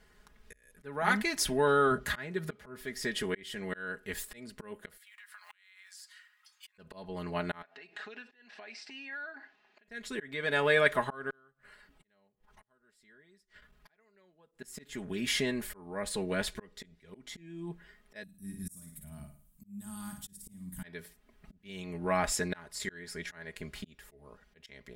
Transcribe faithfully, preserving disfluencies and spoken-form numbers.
the Rockets were kind of the perfect situation where if things broke a few different ways in the bubble and whatnot, they could have been feistier potentially, or given L A like a harder, you know, a harder series. I don't know what the situation for Russell Westbrook to go to that is like uh, not just him kind of being Russ and not seriously trying to compete for a championship.